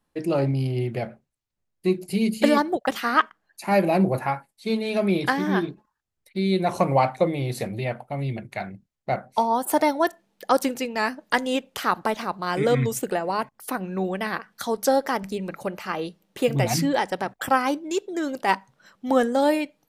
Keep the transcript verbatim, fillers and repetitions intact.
เพชรเลยมีแบบที่ที่ที่เป็นร้านหมูกระทะใช่เป็นร้านหมูกระทะที่นี่ก็มีอ่าที่ที่นครวัดก็มีเสียมเรียบก็มีเหมือนกันแบบอ๋อแสดงว่าเอาจริงๆนะอันนี้ถามไปถามมาเริ่มอืมอืมรู้สึกแล้วว่าฝั่งนู้นน่ะเขาเจอการกินเหมือนคนไทยเพียงแต่เหมือนชื่ออาจจะแบบคล้ายนิดนึงแต่เหมือนเลย